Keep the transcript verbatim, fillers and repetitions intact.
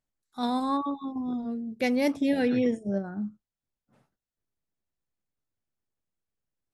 哦，感觉挺有意思的。